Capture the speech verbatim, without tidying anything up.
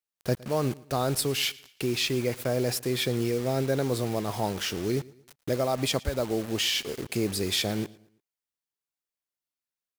Tehát van táncos készségek fejlesztése nyilván, de nem azon van a hangsúly, legalábbis a pedagógus képzésen